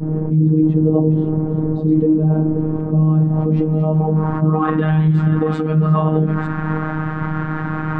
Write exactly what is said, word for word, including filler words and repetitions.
into each of the holes. So we do that by pushing the nozzle right down into the bottom of the hole.